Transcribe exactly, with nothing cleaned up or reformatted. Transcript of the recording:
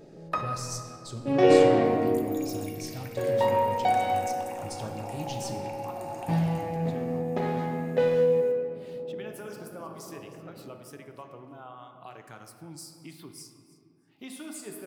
Requests, so it really started when people decided to stop taking coaching clients and start an agency. Și bineînțeles că suntem la biserică, și la biserică toată lumea are ca răspuns Isus. Isus este